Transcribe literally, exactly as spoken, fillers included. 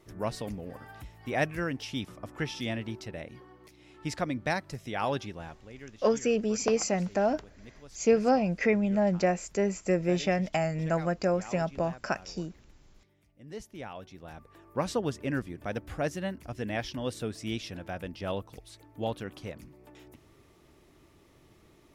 Russell Moore, the editor-in-chief of Christianity Today. He's coming back to Theology Lab later this year. O C B C Center, Civil and Criminal Justice Division, and Novotel Singapore, Clarke Quay. In this Theology Lab, Russell was interviewed by the president of the National Association of Evangelicals, Walter Kim.